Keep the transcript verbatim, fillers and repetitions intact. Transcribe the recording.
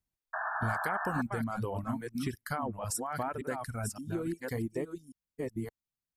La kapon de Madono ĉirkaŭas kvardek radioj kaj dek piedoj.